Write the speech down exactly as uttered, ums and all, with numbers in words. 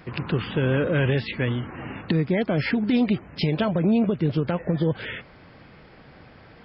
都是呃这是原因。对该党手边的前瞻把人不定做大工作。